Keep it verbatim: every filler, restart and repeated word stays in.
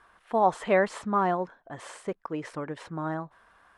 False Hair smiled, a sickly sort of smile.